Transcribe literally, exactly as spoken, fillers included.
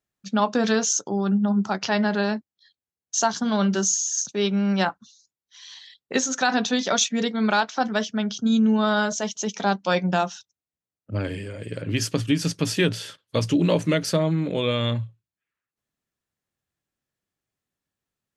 Knorpelriss und noch 'n paar kleinere Sachen und deswegen, ja, ist es grad natürlich auch schwierig mit'm Radfahren, weil ich mein Knie nur sechzig Grad beugen darf. Ei, ei, ei. Wie ist was wie ist das passiert? Warst du unaufmerksam oder?